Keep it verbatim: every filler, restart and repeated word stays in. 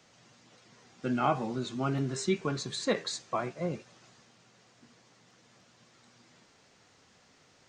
The novel is one in the sequence of six by A.